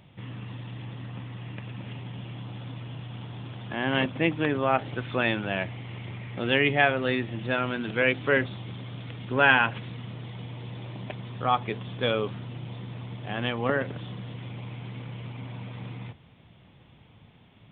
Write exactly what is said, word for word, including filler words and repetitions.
And I think we've lost the flame there. Well, there you have it, ladies and gentlemen, the very first glass rocket stove. And it works.